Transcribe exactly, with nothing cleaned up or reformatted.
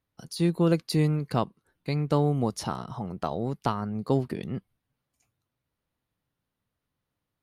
朱古力磚及京都抹茶紅豆蛋糕卷